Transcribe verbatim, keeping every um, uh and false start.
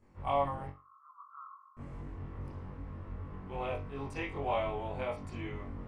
Alright. Well, it'll take a while. We'll have to